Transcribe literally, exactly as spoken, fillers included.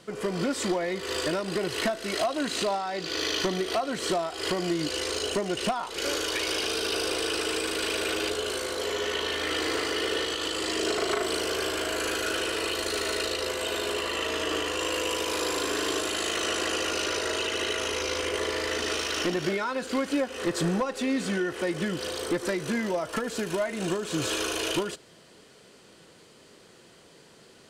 From this way, and I'm going to cut the other side from the other side from the from the top. And to be honest with you, it's much easier if they do if they do uh, cursive writing versus versus.